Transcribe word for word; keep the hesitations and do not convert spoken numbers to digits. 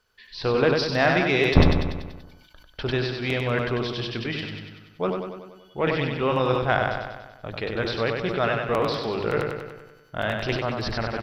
So let's navigate to this VMware Tools distribution. Well, what if you don't know the path? Okay, let's right click on it, browse folder, and click on this kind of a